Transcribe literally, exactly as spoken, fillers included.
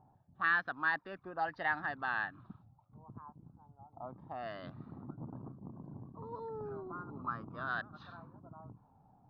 hai sập mai tiết cứ đón trang hai bàn ok oh my god